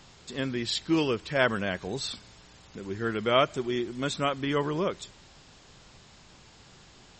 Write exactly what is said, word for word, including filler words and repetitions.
in the School of Tabernacles that we heard about that we must not be overlooked.